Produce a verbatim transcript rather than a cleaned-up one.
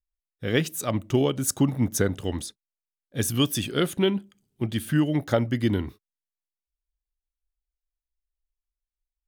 Rechts am Tor des Kundenzentrums. Es wird sich öffnen und die Führung kann beginnen.